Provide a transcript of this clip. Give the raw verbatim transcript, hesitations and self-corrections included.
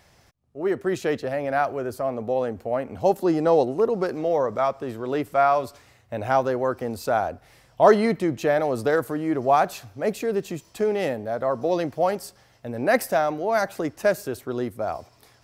We appreciate you hanging out with us on the Boiling Point, and hopefully you know a little bit more about these relief valves and how they work inside. Our YouTube channel is there for you to watch. Make sure that you tune in at our Boiling Points, and the next time we'll actually test this relief valve.